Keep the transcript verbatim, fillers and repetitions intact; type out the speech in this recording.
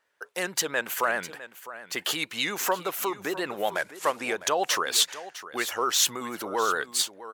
intimate friend to keep you from the forbidden woman, from the adulteress, with her smooth words.